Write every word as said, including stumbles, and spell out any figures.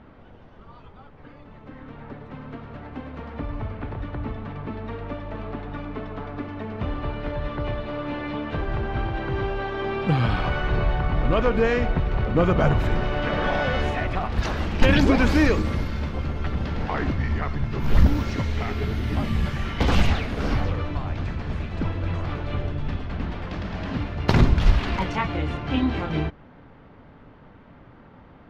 Another day, another battlefield. Set up. Get into the field. I'd be happy to use your Attackers incoming.